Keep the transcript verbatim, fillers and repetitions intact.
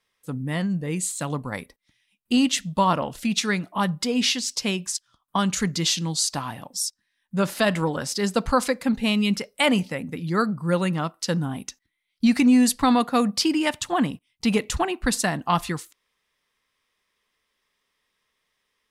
the men they celebrate, each bottle featuring audacious takes on traditional styles. The Federalist is the perfect companion to anything that you're grilling up tonight. You can use promo code T D F twenty to get twenty percent off your